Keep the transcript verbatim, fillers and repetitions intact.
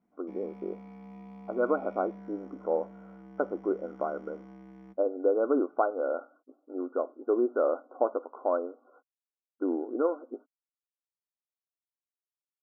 breathing again. I never have I seen before such a great environment. And whenever you find a new job, it's always a toss of a coin to, you know, it's